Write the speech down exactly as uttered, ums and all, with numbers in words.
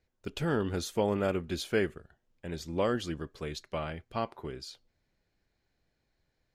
The term has fallen out of disfavor and is largely replaced by pop quiz.